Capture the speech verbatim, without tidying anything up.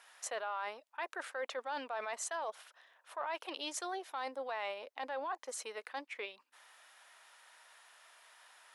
said I. "I prefer to run by myself, for I can easily find the way, and I want to see the country."